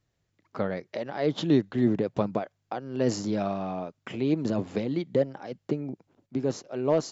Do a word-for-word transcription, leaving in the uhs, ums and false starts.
Correct. And I actually agree with that point. But unless their claims are valid, then I think because a loss